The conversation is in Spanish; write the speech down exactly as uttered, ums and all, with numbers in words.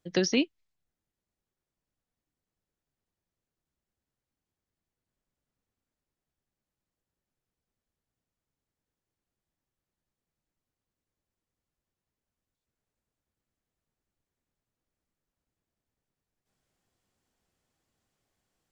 ¿Tú sí?